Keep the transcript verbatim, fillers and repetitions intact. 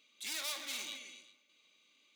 D-Homie!